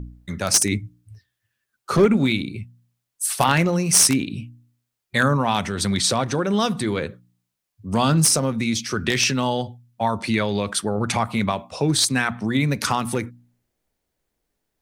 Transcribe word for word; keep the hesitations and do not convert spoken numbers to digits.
Dusty, could we finally see Aaron Rodgers, and we saw Jordan Love do it, run some of these traditional R P O looks where we're talking about post-snap, reading the conflict